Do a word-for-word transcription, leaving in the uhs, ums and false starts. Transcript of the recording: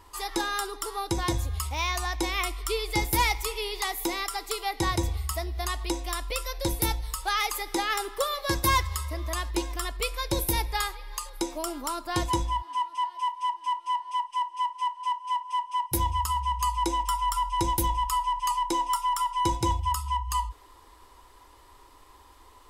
Sentando com vontade, ela tem dezessete e já senta de verdade. Senta na pica, na pica do senta. Vai sentando com vontade. Senta na pica, na pica do senta. Com vontade.